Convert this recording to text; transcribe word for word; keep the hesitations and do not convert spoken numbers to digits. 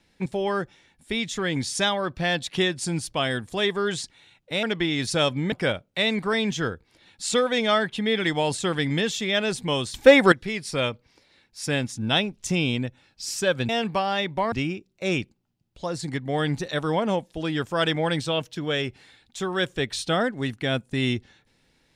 for, featuring Sour Patch Kids-inspired flavors, and Barnaby's of Mecca and Granger, serving our community while serving Michiana's most favorite pizza since nineteen seventy. And by Barnaby eight. Pleasant good morning to everyone. Hopefully your Friday morning's off to a terrific start. We've got the